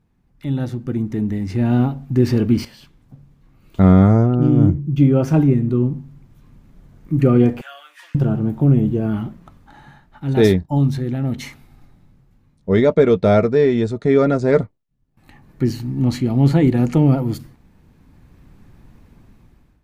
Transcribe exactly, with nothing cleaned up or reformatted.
en la superintendencia de servicios. Ah, Y yo iba saliendo, yo había quedado de encontrarme con ella a las sí. once de la noche. Oiga, pero tarde, ¿y eso qué iban a hacer? Pues nos íbamos a ir a tomar, pues,